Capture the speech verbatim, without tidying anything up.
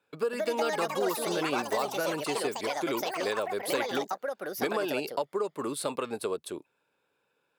విపరీతంగా డబ్బు వస్తుందని వాగ్దానం చేసే వ్యక్తులు లేదా వెబ్సైట్లు మిమ్మల్ని అప్పుడప్పుడు సంప్రదించవచ్చు.